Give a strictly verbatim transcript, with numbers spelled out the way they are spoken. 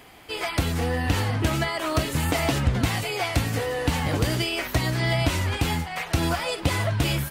No matter what you say, I'll be there, and we'll be a family. Why you gotta be